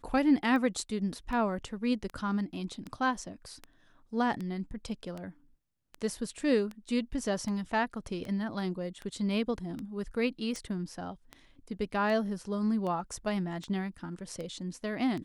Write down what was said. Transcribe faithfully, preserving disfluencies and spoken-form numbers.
quite an average student's power to read the common ancient classics, Latin in particular. This was true, Jude possessing a faculty in that language which enabled him, with great ease to himself, to beguile his lonely walks by imaginary conversations therein.